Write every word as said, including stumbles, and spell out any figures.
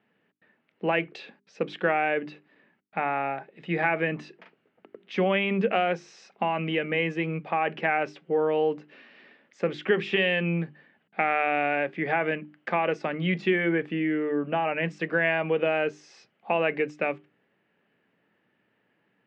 liked, subscribed. Uh, if you haven't joined us on the amazing podcast world, subscription. Uh, if you haven't caught us on YouTube, if you're not on Instagram with us, all that good stuff.